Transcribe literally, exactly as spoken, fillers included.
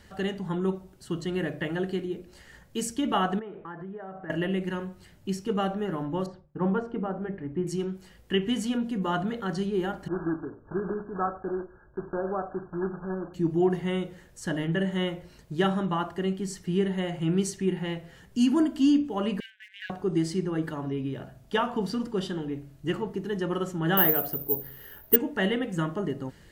करें तो हम लोग सोचेंगे रेक्टेंगल के लिए। इसके बाद में आ जाइए आप पैरेललोग्राम, इसके बाद में रोम्बस, रोम्बस के बाद में ट्रेपेजियम, ट्रेपेजियम के बाद में आ जाइए यार थ्री डी पे। थ्री डी की बात करें तो चाहे वो आपके क्यूब हैं, क्यूबोर्ड हैं, सिलेंडर हैं, या हम बात करें कि स्फीयर है, हेमिस्फीयर है, इवन की पॉलीगन में भी आपको देसी दवाई काम देगी यार। क्या खूबसूरत क्वेश्चन होंगे, देखो कितने जबरदस्त, मजा आएगा आप सबको। देखो पहले मैं एग्जांपल देता हूँ।